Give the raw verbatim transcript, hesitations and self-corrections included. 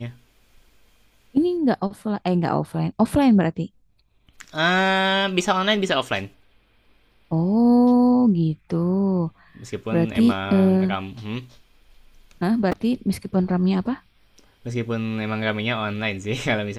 Ya. Ini nggak offline, eh nggak offline, offline berarti. Eh, bisa online, bisa offline. Oh gitu. Meskipun Berarti, emang eh, RAM, hmm, nah berarti meskipun RAM-nya apa? meskipun emang RAM-nya online sih kalau